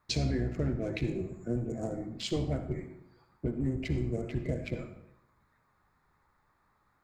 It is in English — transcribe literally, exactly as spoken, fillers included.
Suddenly a friend like you, and I'm so happy that you two got to catch up.